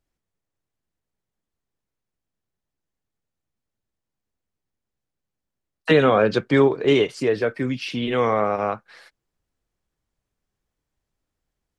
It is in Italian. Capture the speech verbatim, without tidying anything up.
Sì, no, è già più, eh, sì, è già più vicino a...